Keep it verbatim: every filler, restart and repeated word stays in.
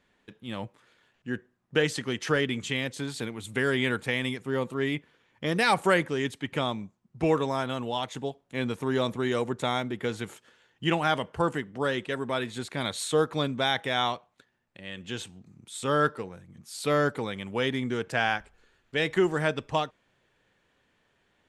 you know, you're basically trading chances, and it was very entertaining at three on three. And now, frankly, it's become borderline unwatchable in the three on three overtime, because if you don't have a perfect break, everybody's just kind of circling back out and just circling and circling and waiting to attack. Vancouver had the puck